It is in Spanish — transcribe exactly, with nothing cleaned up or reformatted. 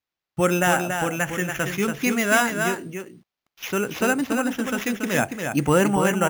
Por la, por la sensación que me da, yo, yo, Solo, solamente por la sensación que me da y poder moverlo